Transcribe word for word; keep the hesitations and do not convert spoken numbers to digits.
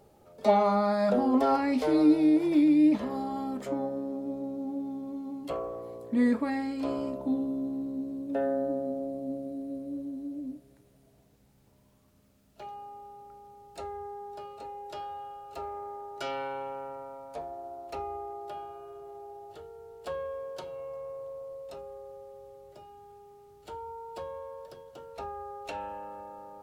怀来兮何处，绿回顾。